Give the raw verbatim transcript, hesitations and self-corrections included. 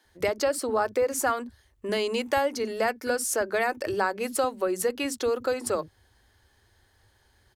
राज्याच्या सुवातेर सावन नैनिताल जिल्ल्यांतलो सगळ्यांत लागींचो वैजकी स्टोर खंयचो?